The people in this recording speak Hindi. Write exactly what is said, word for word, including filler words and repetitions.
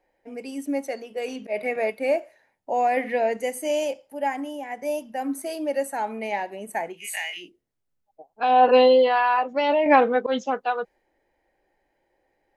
मेमोरीज में चली गई बैठे बैठे। और अ, जैसे पुरानी यादें एकदम से ही मेरे सामने आ गई सारी की सारी। अरे यार, मेरे घर में कोई छोटा बच्चा